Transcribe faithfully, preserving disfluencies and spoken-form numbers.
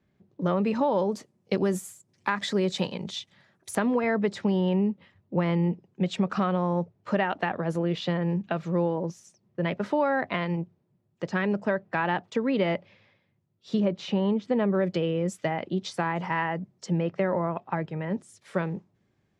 lo and behold, it was actually a change. Somewhere between when Mitch McConnell put out that resolution of rules the night before and the time the clerk got up to read it, he had changed the number of days that each side had to make their oral arguments from